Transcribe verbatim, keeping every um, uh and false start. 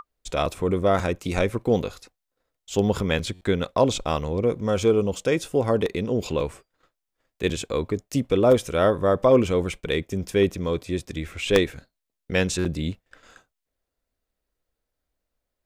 staat voor de waarheid die hij verkondigt. Sommige mensen kunnen alles aanhoren, maar zullen nog steeds volharden in ongeloof. Dit is ook het type luisteraar waar Paulus over spreekt in twee Timotheüs drie vers zeven. Mensen die,